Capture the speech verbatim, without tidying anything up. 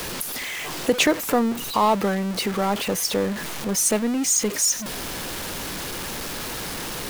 The trip from Auburn to Rochester was seventy-six